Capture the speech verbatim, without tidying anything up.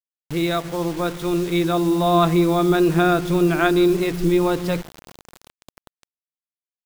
هي قربة إلى الله ومنهاة عن الإثم والتكبير